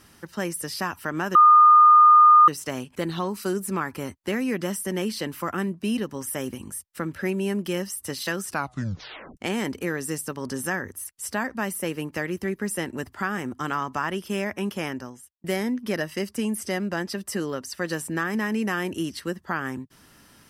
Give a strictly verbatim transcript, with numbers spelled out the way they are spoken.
place to shop for Mother's Day than Whole Foods Market. They're your destination for unbeatable savings, from premium gifts to show-stopping and irresistible desserts. Start by saving thirty-three percent with Prime on all body care and candles. Then get a fifteen stem bunch of tulips for just nine ninety-nine each with Prime.